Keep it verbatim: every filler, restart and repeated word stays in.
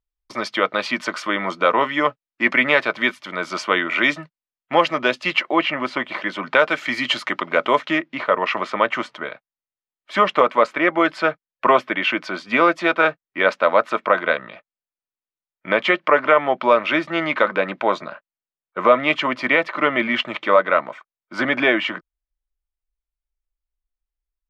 относиться к своему здоровью и принять ответственность за свою жизнь, можно достичь очень высоких результатов физической подготовки и хорошего самочувствия. Все, что от вас требуется, просто решиться сделать это и оставаться в программе. Начать программу «План жизни» никогда не поздно. Вам нечего терять, кроме лишних килограммов, замедляющих